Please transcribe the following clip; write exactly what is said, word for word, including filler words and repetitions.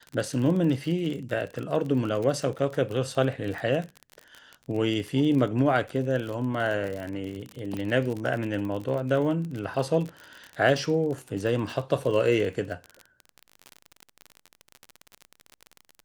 بس المهم إن في بقت الأرض ملوثة وكوكب غير صالح للحياة، وفي مجموعة كده اللي هم يعني اللي نجوا بقى من الموضوع دون اللي حصل، عاشوا في زي محطة فضائية كده.